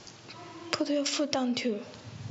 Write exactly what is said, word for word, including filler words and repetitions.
Put your foot down too.